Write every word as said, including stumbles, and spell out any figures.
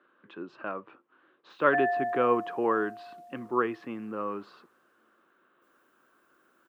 churches have started to go towards embracing those